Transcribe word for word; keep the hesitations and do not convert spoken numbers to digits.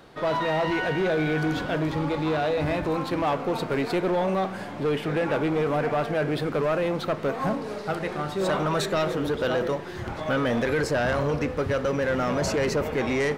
पास में आज अभी एडमिशन के लिए आए हैं, तो उनसे मैं आपको परिचय करवाऊंगा। जो स्टूडेंट अभी मेरे हमारे पास में एडमिशन करवा रहे हैं उसका आप कहाँ से? सर नमस्कार, सबसे पहले तो मैं महेंद्रगढ़ से आया हूँ, दीपक यादव मेरा नाम है। सी आई एस एफ के लिए